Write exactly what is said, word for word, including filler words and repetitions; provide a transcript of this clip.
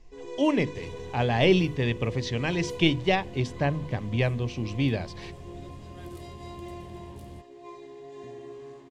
Únete a la élite de profesionales que ya están cambiando sus vidas.